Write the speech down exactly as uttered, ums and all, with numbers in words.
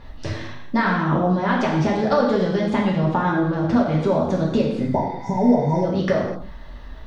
那我们要讲一下，就是二九九跟三九九方案，我们有特别做这个电子报，还有还有一个